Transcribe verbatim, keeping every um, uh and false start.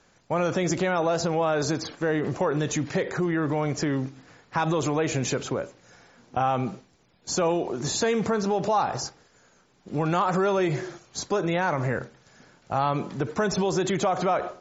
One of the things that came out of the lesson was it's very important that you pick who you're going to have those relationships with. Um, so the same principle applies. We're not really splitting the atom here. Um, the principles that you talked about